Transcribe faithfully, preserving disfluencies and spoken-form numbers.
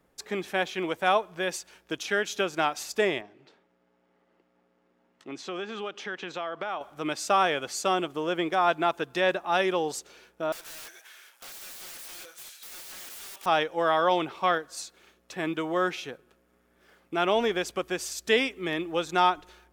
confession. Without this, the church does not stand. And so this is what churches are about: the Messiah, the Son of the living God, not the dead idols uh, or our own hearts tend to worship. Not only this, but this statement was not